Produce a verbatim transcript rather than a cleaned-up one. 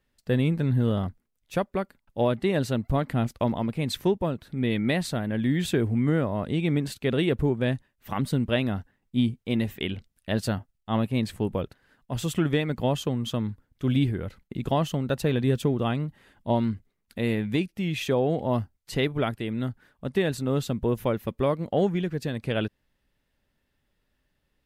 Den ene, den hedder Chop Block, og det er altså en podcast om amerikansk fodbold med masser af analyse, humør og ikke mindst gætterier på, hvad fremtiden bringer i N F L, altså amerikansk fodbold. Og så slutter vi af med Gråzonen, som du lige hørte. I Gråzonen, der taler de her to drenge om øh, vigtige, sjove og tabubelagte emner, og det er altså noget, som både folk fra bloggen og Vildekvartererne kan relatere.